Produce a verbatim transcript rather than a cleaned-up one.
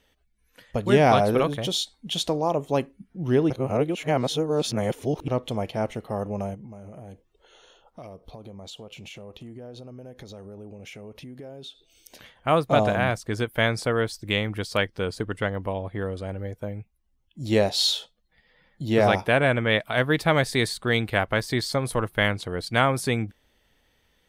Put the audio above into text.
But Weird yeah, flex, but okay. just just a lot of like really how to get and I full it up to my capture card when I my I uh, plug in my Switch and show it to you guys in a minute because I really want to show it to you guys. I was about um, to ask, is it fan service the game just like the Super Dragon Ball Heroes anime thing? Yes. Yeah. Like that anime, every time I see a screen cap, I see some sort of fan service. Now I'm seeing